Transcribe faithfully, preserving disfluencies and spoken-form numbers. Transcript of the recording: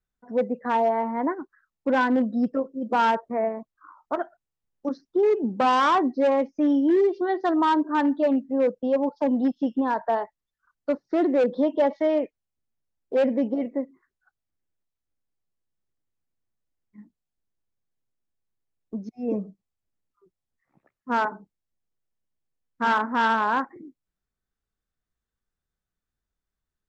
में दिखाया है ना, पुराने गीतों की बात है। और उसके बाद जैसे ही इसमें सलमान खान की एंट्री होती है, वो संगीत सीखने आता है, तो फिर देखिए कैसे इर्द गिर्द। जी। हाँ हाँ हाँ हाँ।